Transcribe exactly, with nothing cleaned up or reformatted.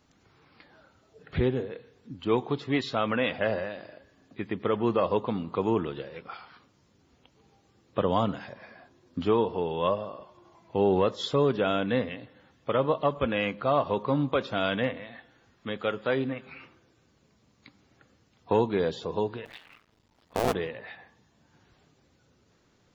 फिर जो कुछ भी सामने है इति प्रभु दा हुक्म कबूल हो जाएगा। परवान है जो होवा होवत सो जाने, प्रभ अपने का हुक्म पछाने। मैं करता ही नहीं, हो गया सो हो गया, हो रहे